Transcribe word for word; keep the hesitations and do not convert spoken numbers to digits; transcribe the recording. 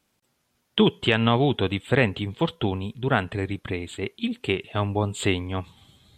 Tutti hanno avuto differenti infortuni durante le riprese, il che è un buon segno.